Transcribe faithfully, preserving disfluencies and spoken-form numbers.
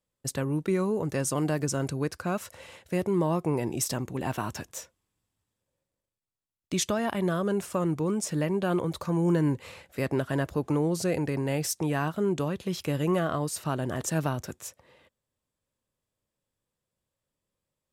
Mister Rubio und der Sondergesandte Witkoff werden morgen in Istanbul erwartet. Die Steuereinnahmen von Bund, Ländern und Kommunen werden nach einer Prognose in den nächsten Jahren deutlich geringer ausfallen als erwartet.